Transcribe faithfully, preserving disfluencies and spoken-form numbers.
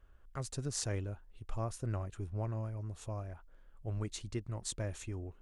As to the sailor, he passed the night with one eye on the fire, on which he did not spare fuel,